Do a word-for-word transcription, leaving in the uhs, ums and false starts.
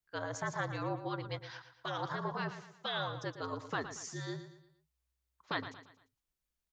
个沙茶牛肉锅里面煲，他们会放这个粉丝粉。